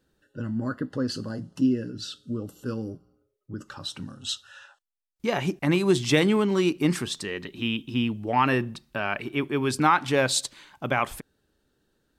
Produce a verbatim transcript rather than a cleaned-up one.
then a marketplace of ideas will fill with customers. Yeah, he, and he was genuinely interested. He he wanted, uh, it, it was not just about